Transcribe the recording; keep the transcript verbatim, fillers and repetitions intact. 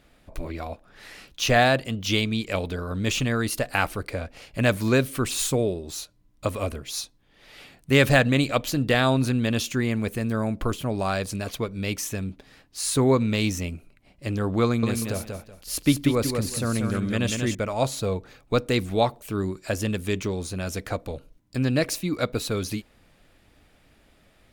Boy, y'all. Chad and Jamie Elder are missionaries to Africa and have lived for souls of others. They have had many ups and downs in ministry and within their own personal lives, and that's what makes them so amazing in their willingness, willingness to, to speak, speak to us to concerning, concerning their ministry, ministry, but also what they've walked through as individuals and as a couple. In the next few episodes, the